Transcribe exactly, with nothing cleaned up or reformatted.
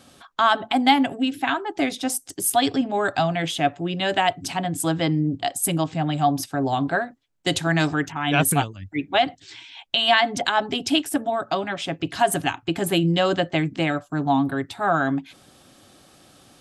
Um, and then we found that there's just slightly more ownership. We know that tenants live in single family homes for longer. The turnover time Definitely. is less frequent. And um, they take some more ownership because of that, because they know that they're there for longer term.